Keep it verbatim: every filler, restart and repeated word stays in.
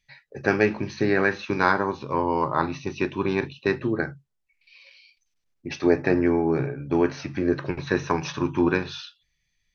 Também comecei a lecionar aos, ao- à licenciatura em arquitetura. Isto é, tenho, eh, dou a disciplina de concepção de estruturas